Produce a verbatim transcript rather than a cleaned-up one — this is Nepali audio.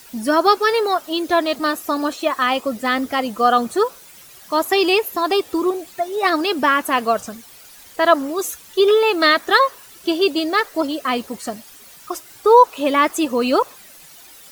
जब पनि म इन्टरनेटमा समस्या आएको जानकारी गराउँछु, कसैले सधैँ तुरुन्तै आउने बाचा गर्छन्, तर मुस्किलले मात्र केही दिनमा कोही आइपुग्छन्। कस्तो खेलाची हो यो!